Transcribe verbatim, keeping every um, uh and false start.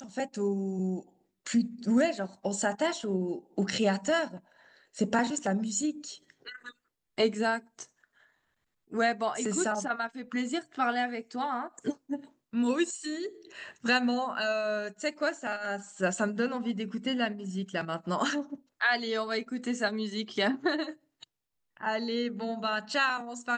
En fait, au plus, ouais, genre, on s'attache au, au créateur. C'est pas juste la musique. Exact. Ouais, bon, C'est écoute, ça. ça m'a fait plaisir de parler avec toi, hein. Moi aussi, vraiment. Euh, tu sais quoi, ça, ça, ça me donne envie d'écouter de la musique là maintenant. Allez, on va écouter sa musique. Allez, bon bah, ciao, on se parle.